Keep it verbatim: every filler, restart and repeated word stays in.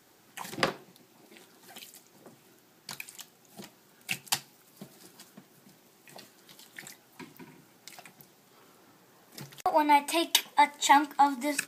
When I take a chunk of this